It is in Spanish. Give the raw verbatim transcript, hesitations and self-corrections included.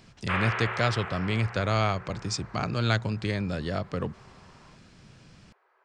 y en este caso también estará participando en la contienda ya, pero